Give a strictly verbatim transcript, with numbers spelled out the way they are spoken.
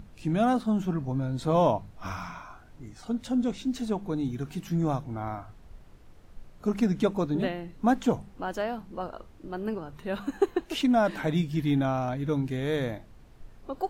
김연아 선수를 보면서 아, 이 선천적 신체 조건이 이렇게 중요하구나. 그렇게 느꼈거든요. 네. 맞죠? 맞아요. 마, 맞는 것 같아요. 키나 다리 길이나 이런 게 꼭